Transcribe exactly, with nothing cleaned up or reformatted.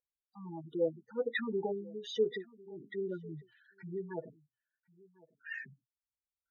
哦，对，他的唱功是这样，真的是很厉害的，很厉害的。是。